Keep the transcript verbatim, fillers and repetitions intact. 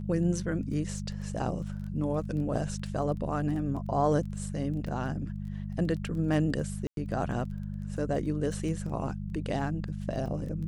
Winds from east, south, north, and west fell upon him all at the same time, and a tremendous sea got up, so that Ulysses' heart began to fail him.